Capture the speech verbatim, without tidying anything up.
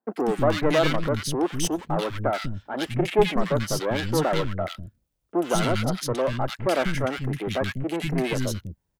पळोवपाक गेल्यार म्हाका स्पोर्ट्स खूब आवडटा आनी क्रिकेट म्हाका सगळ्यांत चड आवडटा. तूं जाणत आसतलो आख्ख्या राष्ट्रांत क्रिकेटाक कितें क्रेज आसा.